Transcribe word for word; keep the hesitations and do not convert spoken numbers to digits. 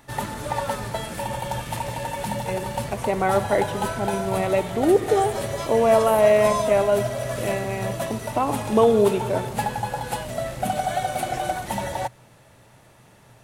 É, assim, a maior parte do caminho, ela é dupla ou ela é aquelas, é, como que fala? Mão única?